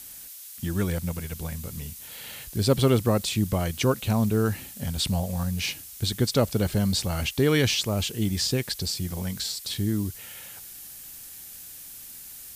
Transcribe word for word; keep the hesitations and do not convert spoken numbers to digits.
you really have nobody to blame but me. This episode is brought to you by Jort Calendar and A Small Orange. Visit goodstuff.fm slash dailyish slash 86 to see the links to